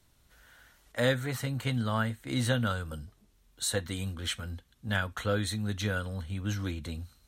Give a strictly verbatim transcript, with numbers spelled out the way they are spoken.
"Everything in life is an omen," said the Englishman, now closing the journal he was reading.